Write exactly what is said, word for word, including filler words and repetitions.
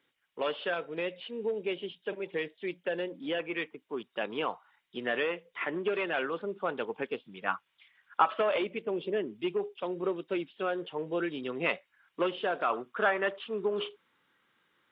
러시아군의 침공 개시 시점이 될 수 있다는 이야기를 듣고 있다며 이날을 단결의 날로 선포한다고 밝혔습니다. 앞서 에이피통신은 미국 정부로부터 입수한 정보를 인용해 러시아가 우크라이나 침공 시